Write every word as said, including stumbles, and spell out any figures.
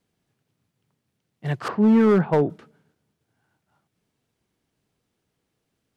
and a clearer hope.